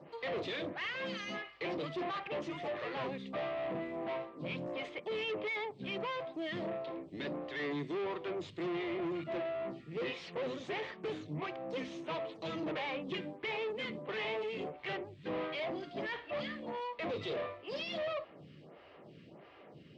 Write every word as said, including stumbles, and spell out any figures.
Emmertje, Emmertje, maak niet zoveel geluid. Netjes eten, je wat je met twee woorden spreken. Wees voorzichtig, moet je soms onderbij je benen breken. Emmertje, Emmertje.